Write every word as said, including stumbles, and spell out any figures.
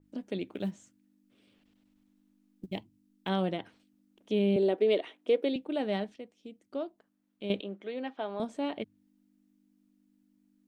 Las películas. Ya. Ahora, que la primera, ¿qué película de Alfred Hitchcock eh, incluye una famosa